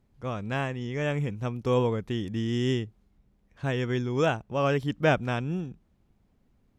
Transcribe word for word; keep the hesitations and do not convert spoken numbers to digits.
ก่อนหน้านี้ก็ยังเห็นทำตัวปกติดีใครจะไปรู้ล่ะว่าเขาจะคิดแบบนั้น